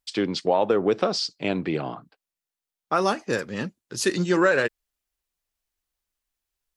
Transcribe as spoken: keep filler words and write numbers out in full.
students while they're with us and beyond. I like that, man. And you're right. I